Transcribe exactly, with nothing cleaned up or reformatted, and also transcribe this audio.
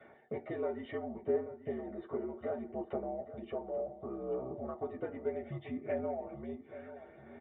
e che le ricevute e le scuole nucleari portano diciamo, eh, una quantità di benefici enormi